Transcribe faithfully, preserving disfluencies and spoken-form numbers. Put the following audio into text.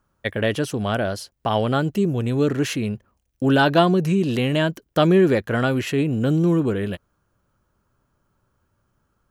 शेंकड्याच्या सुमारास पावनांती मुनिवर ऋषीन उलागामधी लेण्यांत तमिळ व्याकरणाविशीं नन्नूळ बरयलें.